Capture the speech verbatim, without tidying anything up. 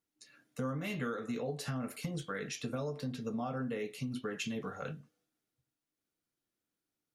The remainder of the old town of Kingsbridge developed into the modern-day Kingsbridge neighbourhood.